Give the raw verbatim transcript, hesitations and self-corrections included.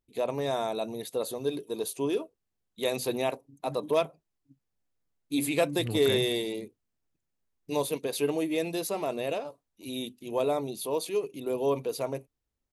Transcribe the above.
dedicarme a la administración del, del estudio y a enseñar a tatuar. Y fíjate Ok. que nos empezó a ir muy bien de esa manera, y igual a mi socio, y luego empecé a meter